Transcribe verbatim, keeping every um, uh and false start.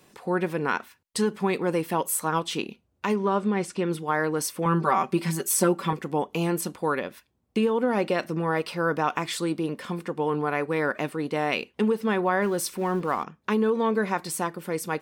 supportive enough to the point where they felt slouchy. I love my Skims wireless form bra because it's so comfortable and supportive. The older I get, the more I care about actually being comfortable in what I wear every day. And with my wireless form bra, I no longer have to sacrifice my